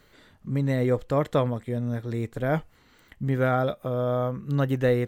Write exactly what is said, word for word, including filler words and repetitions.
minél jobb tartalmak jönnek létre, mivel uh, nagy idejét